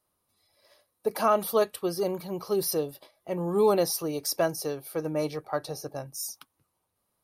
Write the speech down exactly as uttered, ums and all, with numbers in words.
The conflict was inconclusive and ruinously expensive for the major participants.